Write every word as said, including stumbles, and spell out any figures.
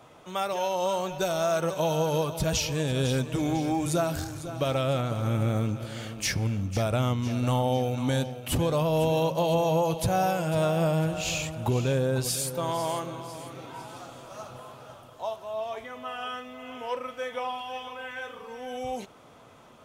مرا در آتش دوزخ برند، چون برم نام تو را آتش گلستان. آقای من مردگان